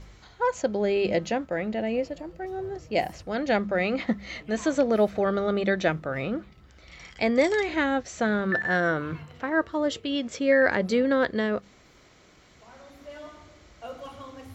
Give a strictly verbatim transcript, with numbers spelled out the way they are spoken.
possibly a jump ring. Did I use a jump ring on this? Yes, one jump ring. This is a little four millimeter jump ring. And then I have some um, fire polish beads here. I do not know.